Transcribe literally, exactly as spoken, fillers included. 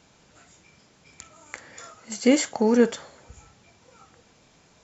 здесь курят